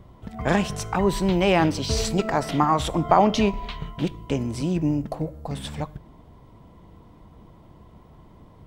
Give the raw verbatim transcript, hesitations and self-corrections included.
Rechts außen nähern sich Snickers, Mars und Bounty mit den sieben Kokosflocken.